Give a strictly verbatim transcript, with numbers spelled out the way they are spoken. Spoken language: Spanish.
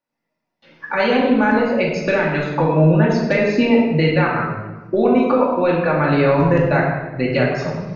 Hay animales extraños como una especie de dama único o el camaleón de Jackson.